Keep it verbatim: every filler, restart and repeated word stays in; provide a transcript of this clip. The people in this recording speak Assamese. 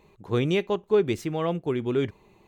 ঘৈণীয়েকতকৈ বেছি মৰম কৰিবলৈ